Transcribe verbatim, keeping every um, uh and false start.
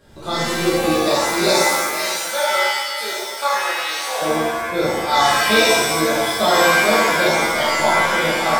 So, uh, Kate, we're starting with this.